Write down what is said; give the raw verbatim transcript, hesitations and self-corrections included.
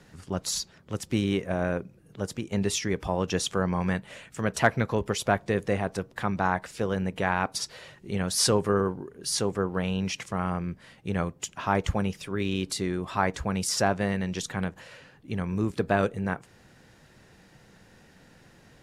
Let's let's be uh, let's be industry apologists for a moment. From a technical perspective, they had to come back, fill in the gaps. You know, silver silver ranged from you know high twenty-three to high twenty-seven, and just kind of you know moved about in that